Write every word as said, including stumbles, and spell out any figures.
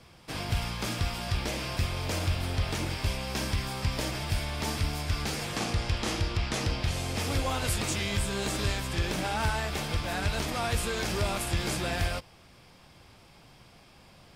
We want to see Jesus lifted high, the banner that flies across his land.